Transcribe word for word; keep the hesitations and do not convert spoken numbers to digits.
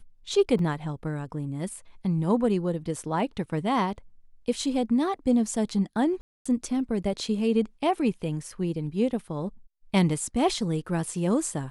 She could not help her ugliness, and nobody would have disliked her for that, if she had not been of such an unpleasant temper that she hated everything sweet and beautiful, and especially Graciosa.